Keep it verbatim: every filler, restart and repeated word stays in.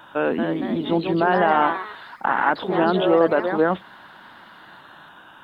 euh, ils, ils ont du mal à, à, à trouver un job, à trouver un